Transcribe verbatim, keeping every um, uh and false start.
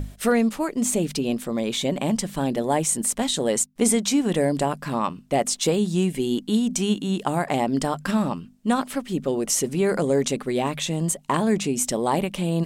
For important safety information and to find a licensed specialist, visit Juvederm dot com. That's J U V E D E R M dot com. Not for people with severe allergic reactions, allergies to lidocaine,